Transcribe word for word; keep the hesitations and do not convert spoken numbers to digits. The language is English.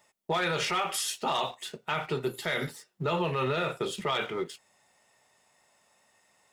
Why the shots stopped after the tenth, no one on earth has tried to explain.